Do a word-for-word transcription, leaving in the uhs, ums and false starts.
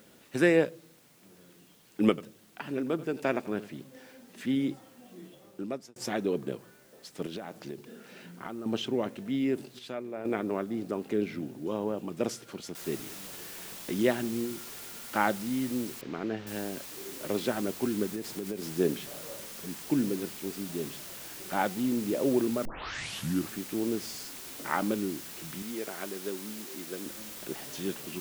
هذا المبدا. احنا المبدا انطلقنا فيه في المدرسه السعاده وابناء استرجاع التلاميذ. عندنا مشروع كبير ان شاء الله نعلنوا عليه دون خمسة جور وهو مدرسه الفرصه الثانيه. يعني قاعدين معناها رجعنا كل مدارس مدارس دامجه، كل مدارس تونسيه دامجه. قاعدين لاول مره في تونس عمل كبير على ذوي اذا الاحتياجات